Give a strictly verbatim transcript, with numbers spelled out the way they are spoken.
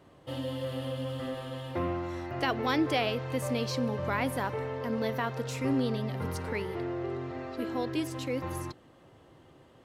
That one day this nation will rise up and live out the true meaning of its creed. We hold these truths